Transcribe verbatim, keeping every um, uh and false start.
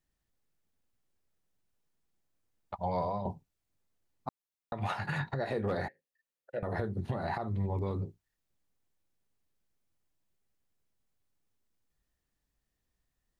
اه اه حاجة حلوة يعني. أنا بحب حابب الموضوع ده.